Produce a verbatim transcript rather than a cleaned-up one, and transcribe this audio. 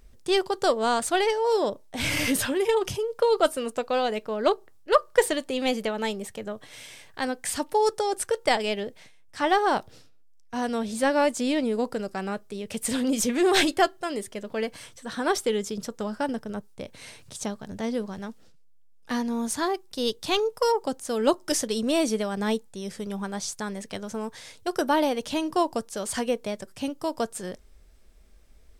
っていうことはそれをそれを肩甲骨のところでこうロック、ロックするってイメージではないんですけど、あのサポートを作ってあげるからあの膝が自由に動くのかなっていう結論に自分は至ったんですけど、これちょっと話してるうちにちょっと分かんなくなってきちゃうかな。大丈夫かな。あのさっき肩甲骨をロックするイメージではないっていう風にお話ししたんですけど、そのよくバレエで肩甲骨を下げてとか肩甲骨